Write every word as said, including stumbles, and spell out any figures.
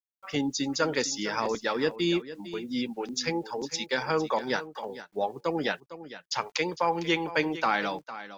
片戰爭嘅時候，有一啲唔滿意滿清統治嘅香港人同廣東人曾經幫英兵帶路。